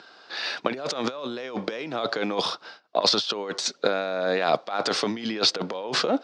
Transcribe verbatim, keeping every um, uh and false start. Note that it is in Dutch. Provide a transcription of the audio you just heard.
Maar die had dan wel Leo Beenhakker nog als een soort uh, ja, pater familias daarboven.